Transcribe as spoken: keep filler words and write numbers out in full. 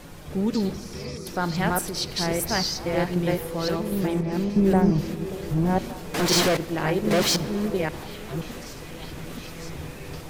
Gut, Barmherzigkeit werden mir folgen mein Leben lang. Und ich werde bleiben, der